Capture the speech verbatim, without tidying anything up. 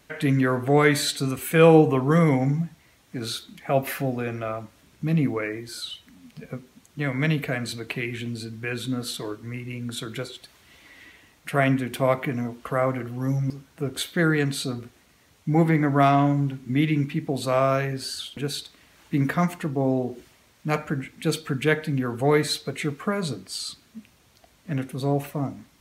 Your voice to the fill the room is helpful in uh, many ways. Uh, you know, many kinds of occasions in business or meetings or just trying to talk in a crowded room. The experience of moving around, meeting people's eyes, just being comfortable, not pro- just projecting your voice, but your presence. And it was all fun.